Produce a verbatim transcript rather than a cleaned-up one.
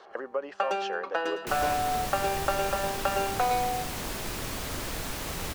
Everybody felt sure that he would be